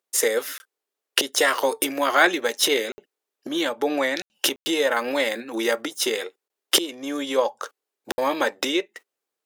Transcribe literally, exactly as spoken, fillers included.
UNICEF kicako i mwaka alip acel mia abongwen ki pyera angwen wi abicel ki New York, boma madit